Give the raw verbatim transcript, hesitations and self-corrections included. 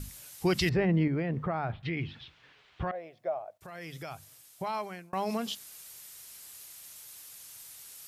which is in you in Christ Jesus. Praise God. Praise God. While we're in Romans